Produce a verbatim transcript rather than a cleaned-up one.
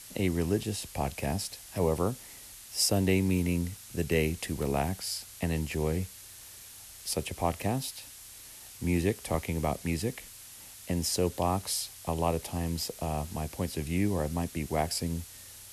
a religious podcast. However, Sunday meaning the day to relax and enjoy such a podcast. Music, talking about music. And Soapbox, a lot of times uh, my points of view, or I might be waxing